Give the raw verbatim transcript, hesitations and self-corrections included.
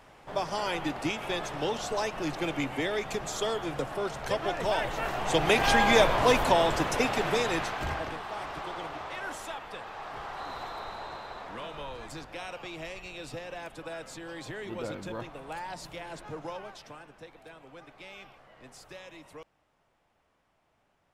Behind, the defense most likely is going to be very conservative the first couple calls. So make sure you have play calls to take advantage of the fact that they're going to be intercepted. Romo has got to be hanging his head after that series. Here he was attempting the last gasp heroics, trying to take him down to win the game. Instead, he throws.